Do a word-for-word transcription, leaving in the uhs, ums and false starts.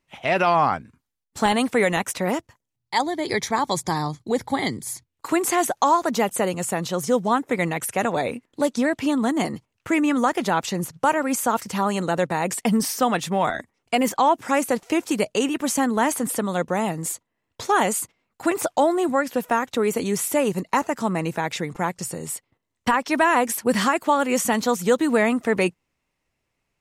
head on. Planning for your next trip? Elevate your travel style with Quince. Quince has all the jet-setting essentials you'll want for your next getaway, like European linen, premium luggage options, buttery soft Italian leather bags, and so much more. And is all priced at fifty to eighty percent less than similar brands. Plus, Quince only works with factories that use safe and ethical manufacturing practices. Pack your bags with high-quality essentials you'll be wearing for vacation.